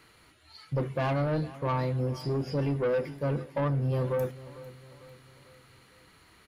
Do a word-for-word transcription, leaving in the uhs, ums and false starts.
The parallel prime is usually vertical or near vertical.